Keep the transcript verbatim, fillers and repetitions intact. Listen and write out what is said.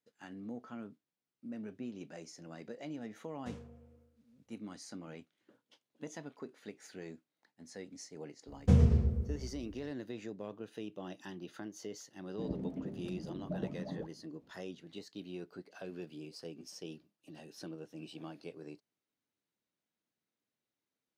and more kind of memorabilia based in a way. But anyway, before I give my summary, let's have a quick flick through and so you can see what it's like. So this is Ian Gillan, a visual biography by Andy Francis, and with all the book reviews, I'm not going to go through every single page, but just give you a quick overview so you can see, you know, some of the things you might get with it.